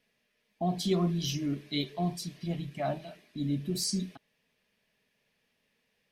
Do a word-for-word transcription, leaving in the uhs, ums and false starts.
Anti-religieux et anticlérical, il est aussi un